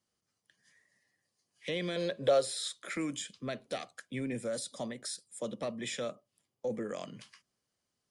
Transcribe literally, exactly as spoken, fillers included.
Heyman does Scrooge McDuck universe comics for the publisher Oberon.